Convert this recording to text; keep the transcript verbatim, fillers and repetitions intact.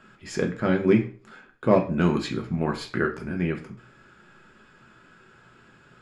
he said kindly. God knows you have more spirit than any of them.